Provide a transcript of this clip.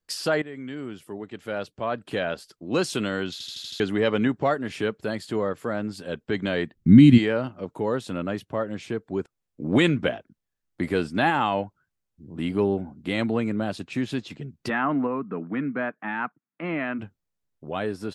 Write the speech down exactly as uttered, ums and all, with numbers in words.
Exciting news for Wicked Fast podcast listeners, because we have a new partnership thanks to our friends at Big Night Media, of course, and a nice partnership with WynnBET, because now legal gambling in Massachusetts, you can download the WynnBET app. And why is this